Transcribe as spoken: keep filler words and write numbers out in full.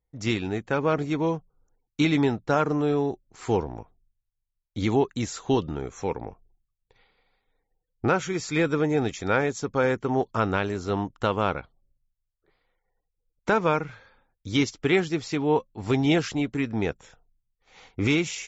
дельный товар его, элементарную форму, его исходную форму. Наше исследование начинается поэтому анализом товара. Товар есть прежде всего внешний предмет, вещь,